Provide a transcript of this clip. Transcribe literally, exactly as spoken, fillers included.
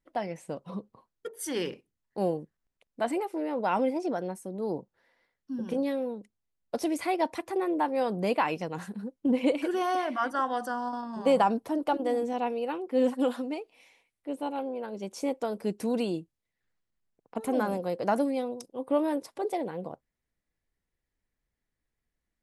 당했어. 그치? 어. 나 생각해보면 뭐 아무리 셋이 만났어도 응. 그냥 어차피 사이가 파탄난다면 내가 아니잖아. 내, 그래, 맞아, 내 맞아. 남편감 되는 어, 사람이랑 그 사람의 그 사람이랑 이제 친했던 그 둘이 파탄나는 어. 거니까 나도 그냥 어, 그러면 첫 번째가 나은 것 같아.